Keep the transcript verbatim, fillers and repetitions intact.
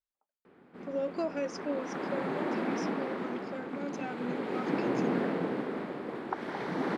The local high school is Claremont High School on Claremont Avenue off Kitchener.